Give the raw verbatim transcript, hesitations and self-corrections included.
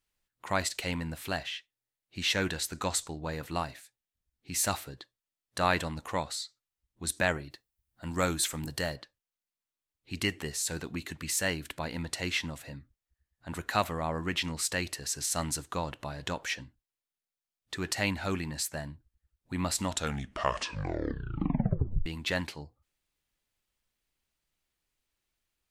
Christ came in the flesh. He showed us the gospel way of life. He suffered, died on the cross, was buried, and rose from the dead. He did this so that we could be saved by imitation of him and recover our original status as sons of God by adoption. To attain holiness, then, we must not only pattern on being gentle,